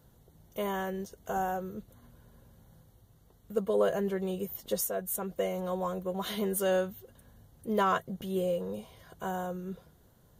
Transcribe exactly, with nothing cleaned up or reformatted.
and um, the bullet underneath just said something along the lines of not being um,